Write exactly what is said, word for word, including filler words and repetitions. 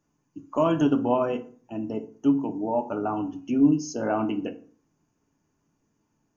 He called to the boy and they took a walk along the dunes surrounding the